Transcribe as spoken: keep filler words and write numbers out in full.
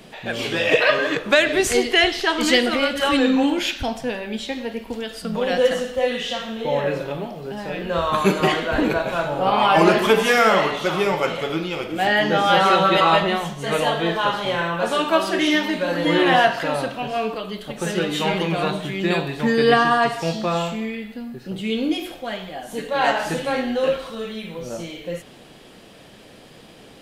Balbutie-t-elle charmée? J'aimerais être une mouche quand euh, Michel va découvrir ce mot-là. Bondaise-t-elle charmée? Bon, on laisse vraiment? Vous êtes euh... sérieux? Non, non, il va, il va pas. Bon, on, on le prévient, on le prévient, on va le prévenir. Mais non, ça servira à rien. Ça servira à rien. On va encore se l'énerver pour rien. Après, on se prendra encore des trucs. Ils vont nous insulter en disant qu'il y a des choses qui ne se font pas. D'une effroyable. C'est pas notre livre, c'est.